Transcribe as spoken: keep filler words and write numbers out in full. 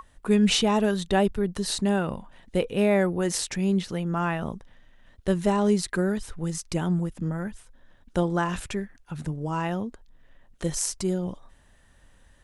Grim shadows diapered the snow, the air was strangely mild. The valley's girth was dumb with mirth, the laughter of the wild, the still,